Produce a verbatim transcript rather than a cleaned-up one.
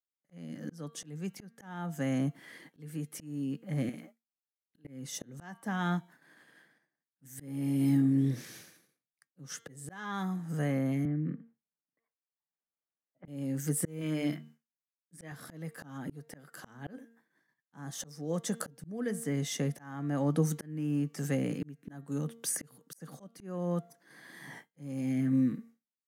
זאת שליוויתי אותה, וליוויתי לשלוותה, ואושפזה, ו... וזה זה החלק היותר קל. השבועות שקדמו לזה, שהייתה מאוד אובדנית, ועם התנהגויות פסיכ... פסיכוטיות,